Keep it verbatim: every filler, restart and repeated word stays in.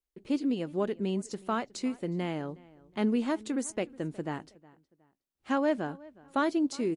epitome of what it means to fight tooth and nail, and we have to respect them for that. However, fighting tooth